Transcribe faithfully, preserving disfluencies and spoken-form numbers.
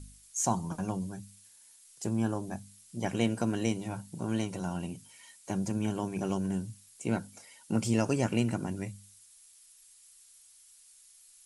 สองอารมณ์ไว้จะมีอารมณ์แบบอยากเล่นก็มันเล่นใช่ป่ะก็มันเล่นกับเราอะไรเงี้ยแต่มันจะมีอารมณ์อีกอารมณ์หนึ่งที่แบบบางทีเราก็อยากเล่นกับมันเว้ย